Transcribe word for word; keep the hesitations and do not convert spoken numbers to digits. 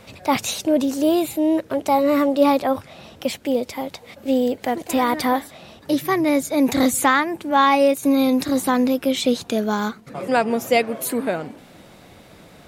dachte ich nur, die lesen und dann haben die halt auch gespielt halt, wie beim Theater. Ich fand es interessant, weil es eine interessante Geschichte war. Man muss sehr gut zuhören.